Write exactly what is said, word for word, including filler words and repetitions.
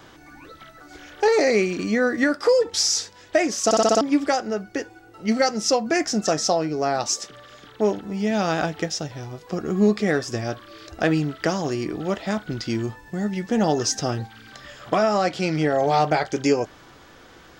Hey, you're you're Koops. Hey, son, you've gotten a bit. You've gotten so big since I saw you last. Well, yeah, I guess I have. But who cares, Dad? I mean, golly, what happened to you? Where have you been all this time? Well, I came here a while back to deal with.